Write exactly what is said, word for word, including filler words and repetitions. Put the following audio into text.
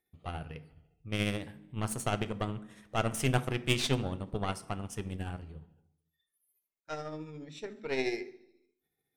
pare? May masasabi ka bang parang sinakripisyo mo nung pumasok ka ng seminaryo? Um, Siyempre,